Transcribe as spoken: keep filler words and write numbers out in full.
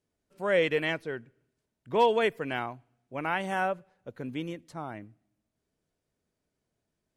afraid and answered, "Go away for now. When I have a convenient time,